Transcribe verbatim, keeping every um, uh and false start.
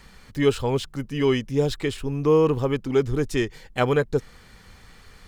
ভারতীয় সংস্কৃতি ও ইতিহাসকে সুন্দরভাবে তুলে ধরেছে এমন একটা